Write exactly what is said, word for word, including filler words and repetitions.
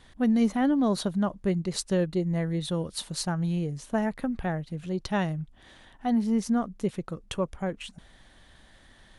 When these animals have not been disturbed in their resorts for some years, they are comparatively tame, and it is not difficult to approach them.